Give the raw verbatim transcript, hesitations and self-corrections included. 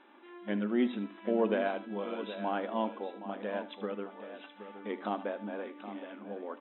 And the reason for that was my uncle, my dad's brother, was a combat medic in World War